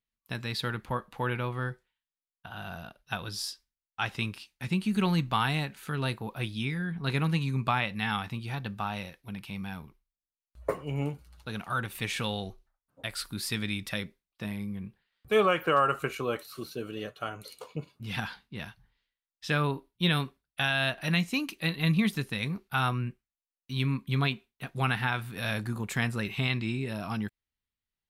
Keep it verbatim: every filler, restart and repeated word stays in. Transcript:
that they sort of port- ported over. Uh, that was, I think, I think you could only buy it for like a year. Like, I don't think you can buy it now. I think you had to buy it when it came out. Mm-hmm. Like an artificial exclusivity type thing. And they like their artificial exclusivity at times. yeah, yeah. So, you know, uh, and I think, and, and here's the thing, um, you you might want to have uh, Google Translate handy uh, on your